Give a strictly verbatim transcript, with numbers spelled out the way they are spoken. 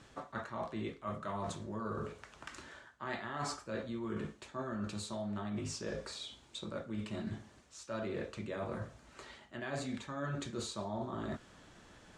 a copy of God's Word, I ask that you would turn to Psalm ninety-six so that we can study it together. And as you turn to the psalm, I